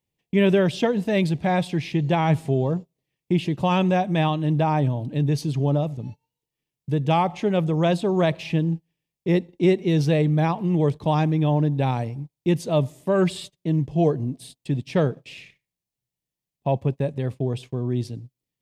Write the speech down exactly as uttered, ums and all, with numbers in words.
You know, there are certain things a pastor should die for. He should climb that mountain and die on, and this is one of them. The doctrine of the resurrection, it, it is a mountain worth climbing on and dying. It's of first importance to the church. Paul put that there for us for a reason.